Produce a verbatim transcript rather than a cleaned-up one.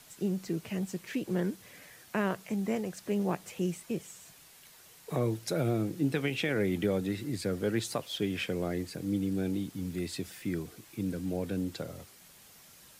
into cancer treatment, uh, and then explain what TACE is. Well, uh, interventional radiology is a very subspecialized, minimally invasive field in the modern uh,